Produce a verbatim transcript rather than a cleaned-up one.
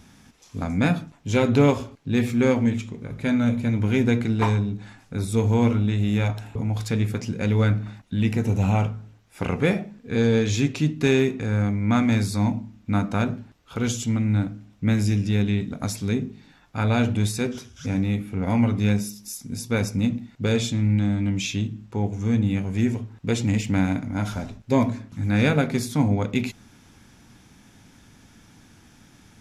La mer. J'adore les fleurs multicolores. كان كنبغي داك الزهور اللي هي مختلفة الألوان اللي كتظهر في الربيع. J'ai quitté ma maison natale. خرجت من منزل ديالي الأصلي à l'âge de sept يعني في العمر ديال سبع سنين باش نمشي pour venir vivre باش نعيش مع مع خالي. دونك هنايا لا كيسيون هو